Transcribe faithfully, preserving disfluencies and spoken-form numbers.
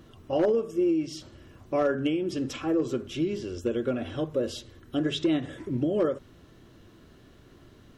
All of these are names and titles of Jesus that are going to help us understand more of